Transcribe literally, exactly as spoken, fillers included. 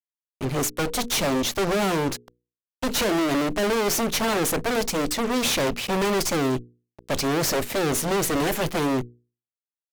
in his bid to change the world. He genuinely believes in Charlie's ability to reshape humanity, but he also fears losing everything.